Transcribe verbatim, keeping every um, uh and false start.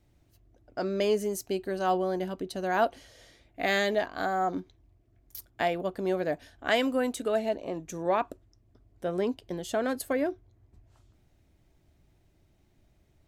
amazing speakers, all willing to help each other out. And um, I welcome you over there. I am going to go ahead and drop the link in the show notes for you.